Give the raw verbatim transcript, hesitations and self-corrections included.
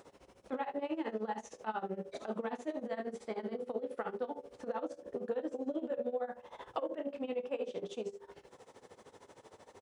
threatening and less um, aggressive than standing fully frontal. So that was good. It's a little bit more open communication. She's